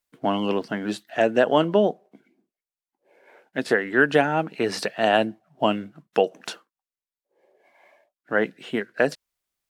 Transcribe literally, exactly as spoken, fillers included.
One little thing, just add that one bolt. That's right. Your job is to add one bolt. Right here. That's